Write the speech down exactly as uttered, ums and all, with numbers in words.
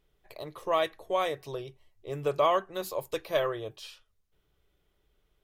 and cried quietly in the darkness of the carriage.